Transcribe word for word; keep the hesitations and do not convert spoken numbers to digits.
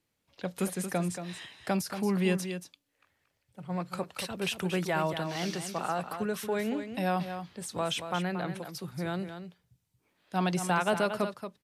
Ich glaube, dass das, das ganz, ganz, ganz cool, cool wird. wird. Dann haben wir gehabt Krabbelstube, ja oder nein. Das war auch eine coole Folge. Ja. Das war spannend, einfach zu hören. Da haben wir die Sarah da gehabt.